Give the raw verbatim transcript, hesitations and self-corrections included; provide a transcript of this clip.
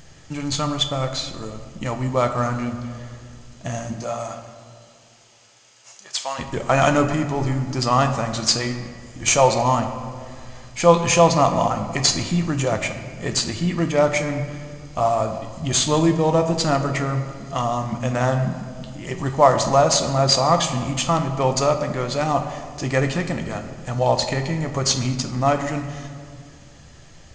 injured in some respects, or you know, weed whacker engine, and uh, it's funny. I, I know people who design things that say Shell's lying. Shell, Shell's not lying. It's the heat rejection. It's the heat rejection. Uh, you slowly build up the temperature, um, and then it requires less and less oxygen each time it builds up and goes out to get it kicking again. And while it's kicking, it puts some heat to the nitrogen.